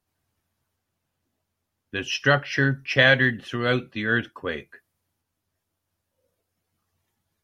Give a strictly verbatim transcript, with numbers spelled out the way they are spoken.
The structure chattered throughout the earthquake.